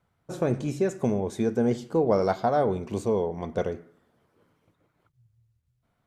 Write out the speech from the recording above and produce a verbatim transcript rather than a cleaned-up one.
Las franquicias como Ciudad de México, Guadalajara o incluso Monterrey.